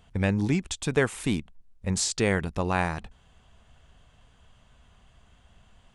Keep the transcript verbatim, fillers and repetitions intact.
The men leaped to their feet and stared at the lad.